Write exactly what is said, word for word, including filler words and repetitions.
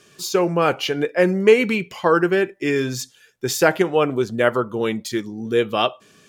so much. And, and maybe part of it is the second one was never going to live up